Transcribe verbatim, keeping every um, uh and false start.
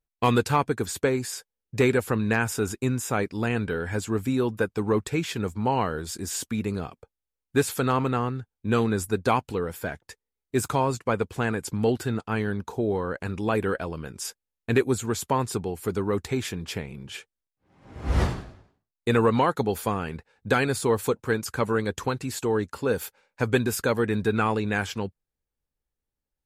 On the topic of space, data from NASA's InSight lander has revealed that the rotation of Mars is speeding up. This phenomenon, known as the Doppler effect, is caused by the planet's molten iron core and lighter elements, and it was responsible for the rotation change. In a remarkable find, dinosaur footprints covering a twenty-story cliff have been discovered in Denali National